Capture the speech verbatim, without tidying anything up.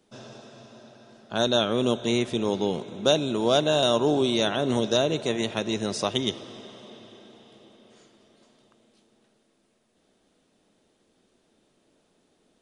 على عنقه في الوضوء، بل ولا روي عنه ذلك في حديث صحيح.